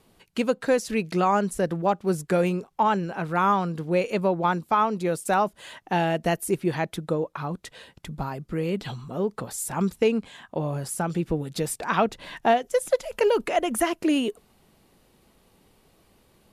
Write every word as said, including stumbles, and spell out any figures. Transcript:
Give a cursory glance at what was going on around wherever one found yourself. Uh, that's if you had to go out to buy bread or milk or something, or some people were just out. Uh, just to take a look at exactly